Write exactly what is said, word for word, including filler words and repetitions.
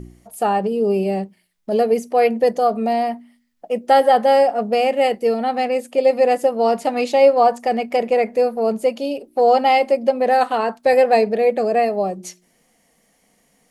सारी हुई है। मतलब इस पॉइंट पे तो अब मैं इतना ज्यादा अवेयर रहती हूँ ना, मैंने इसके लिए फिर ऐसे वॉच हमेशा ही वॉच कनेक्ट करके रखती हूँ फोन से, कि फोन आए तो एकदम मेरा हाथ पे अगर वाइब्रेट हो रहा है वॉच।